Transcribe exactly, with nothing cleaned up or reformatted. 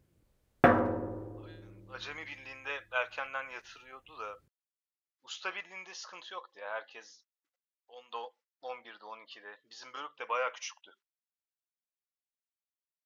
Acemi Birliği'nde erkenden yatırıyordu da Usta Birliği'nde sıkıntı yoktu ya. Herkes onda, on birde, on ikide. Bizim bölük de bayağı küçüktü.